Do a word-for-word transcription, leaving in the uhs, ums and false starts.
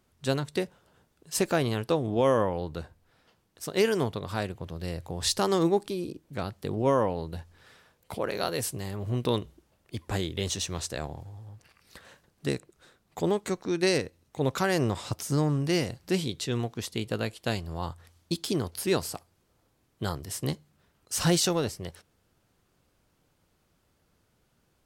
じゃなくて世界になると world。その L の音が入ることでこう下の動きがあって world。これがですね、もう本当いっぱい練習しましたよ。で、この曲でこのカレンの発音でぜひ注目していただきたいのは息の強さなんですね。最初はですね、